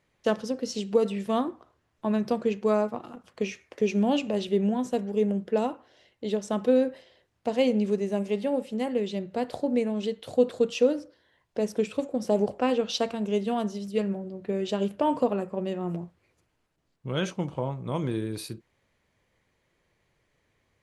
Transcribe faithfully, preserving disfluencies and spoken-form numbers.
J'ai l'impression que si je bois du vin, en même temps que je bois, enfin, que je, que je mange, bah, je vais moins savourer mon plat. Et genre, c'est un peu pareil au niveau des ingrédients. Au final, euh, j'aime pas trop mélanger trop trop de choses parce que je trouve qu'on savoure pas genre chaque ingrédient individuellement. Donc, euh, j'arrive pas encore là, mes vins, moi. Ouais, je comprends. Non, mais c'est